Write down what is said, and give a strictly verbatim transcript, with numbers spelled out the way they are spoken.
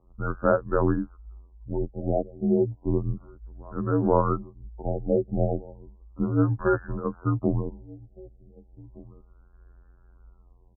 Their fat bellies with the red skins and their large, cat-like mouths give an impression of simpleness.